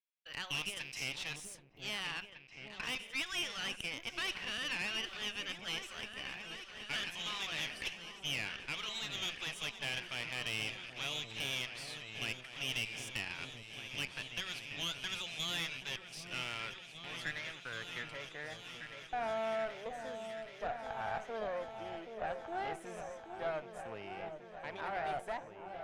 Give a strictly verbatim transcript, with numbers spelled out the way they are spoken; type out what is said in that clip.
elegant. Ostentatious. Yeah. I really like it. If I could, I would live in a place like that. I would only live, yeah, I would only live in a place like that if I had a well-paid, like, cleaning staff. Like, there was one, there was a line that, uh, what was her name, the caretaker? Uh, Missus Uh, Missus Douglas? Missus Dudsley. I mean, right. Exactly.